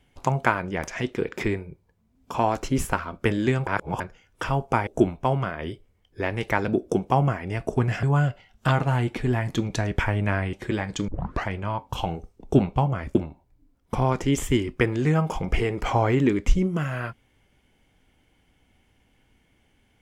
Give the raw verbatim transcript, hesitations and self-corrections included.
ต้องการอยากจะให้เกิดขึ้นข้อที่สามเป็นเรื่องของการเข้าไปกลุ่มเป้าหมายและในการระบุกลุ่มเป้าหมายเนี่ยควรให้ว่าอะไรคือแรงจูงใจภายในคือแรงจูงใจภายนอกของกลุ่มเป้าหมายกลุ่มข้อที่สี่เป็นเรื่องของเพนพอยต์หรือที่มา